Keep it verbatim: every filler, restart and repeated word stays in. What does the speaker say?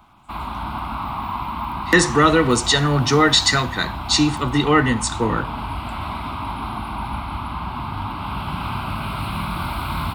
His brother was General George Talcott, Chief of the Ordnance Corps.